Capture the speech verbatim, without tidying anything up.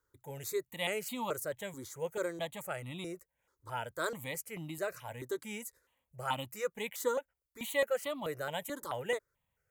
एकुणशे त्र्यायशीं वर्साच्या विश्वकरंडाचे फायनलींत भारतान वेस्ट इंडिजाक हारयतकीच भारतीय प्रेक्षक पिशे कशे मैदानाचेर धांवले.